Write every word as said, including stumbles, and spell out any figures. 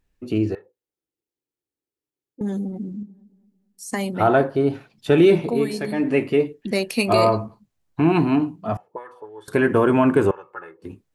चीज है। हम्म। सही में। हालांकि चलिए एक कोई नहीं, सेकंड देखिए। आ, देखेंगे। हम्म हम्म ऑफ कोर्स उसके लिए डोरेमोन की जरूरत पड़ेगी।